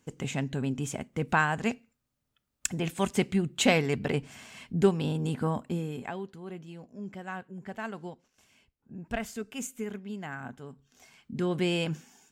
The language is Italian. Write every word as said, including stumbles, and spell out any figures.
settecentoventisette, padre del forse più celebre Domenico e autore di un, cata- un catalogo pressoché sterminato, dove